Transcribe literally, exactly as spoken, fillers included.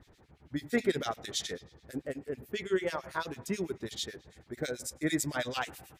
be thinking about this shit and, and, and figuring out how to deal with this shit, because it is my life.